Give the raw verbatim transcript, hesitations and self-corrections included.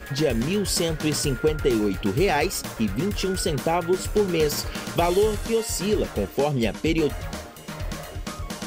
de mil cento e cinquenta e oito reais e vinte e um centavos por mês, valor que oscila conforme a periodicidade